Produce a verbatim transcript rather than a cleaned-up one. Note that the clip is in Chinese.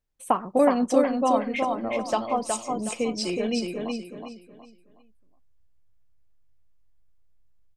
法国人的做人报是什么呢？我比较好奇，你可以举一个例子吗？